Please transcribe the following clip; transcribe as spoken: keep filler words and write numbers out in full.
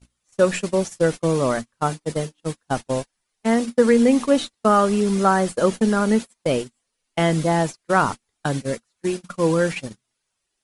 sociable circle or a confidential couple, and the relinquished volume lies open on its face and as dropped under extreme coercion.